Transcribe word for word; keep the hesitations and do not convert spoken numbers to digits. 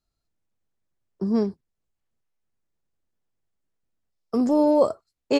हम्म। वो